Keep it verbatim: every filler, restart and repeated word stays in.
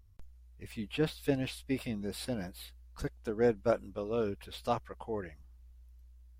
If you just finished speaking this sentence, click the red button below to stop recording.